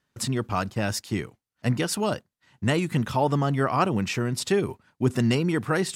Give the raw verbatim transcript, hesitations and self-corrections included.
It's in your podcast queue. And guess what? Now you can call them on your auto insurance too with the Name Your Price